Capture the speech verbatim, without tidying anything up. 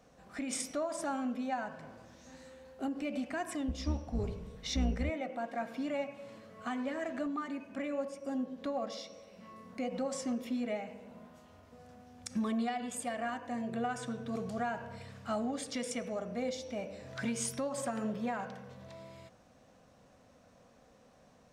Hristos a înviat! Împiedicați în ciucuri și în grele patrafire, aleargă mari preoți întorși pe dos în fire. Mânia li se arată în glasul turburat, auzi ce se vorbește, Hristos a înviat!